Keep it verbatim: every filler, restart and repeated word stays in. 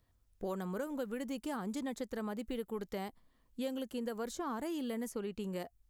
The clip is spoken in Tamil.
போன முறை உங்க விடுதிக்கு அஞ்சு நட்சத்திர மதிப்பீடு குடுத்தேன், எங்களுக்கு இந்த வருஷம் அறை இல்லன்னு சொல்லிட்டீங்க.